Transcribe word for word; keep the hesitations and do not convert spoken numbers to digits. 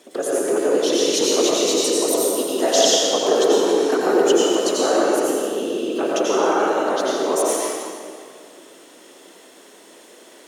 Prezentuje sześćdziesiąt osiem tysięcy osób i też potężną kampanię przeprowadziła i walczyła o każdy głos.